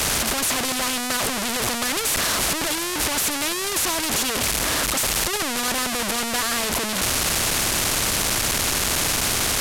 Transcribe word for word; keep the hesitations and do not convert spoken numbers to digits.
पछाडि लाइनमा उभिएको मानिस पुरै पसिनै सरी थिए। कस्तो नराम्रो गन्ध आएको नि।